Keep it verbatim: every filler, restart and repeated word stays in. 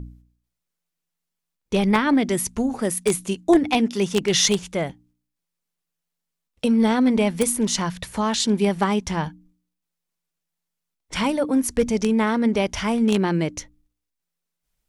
Der Name des Buches ist die unendliche Geschichte. Im Namen der Wissenschaft forschen wir weiter. Teile uns bitte die Namen der Teilnehmer mit.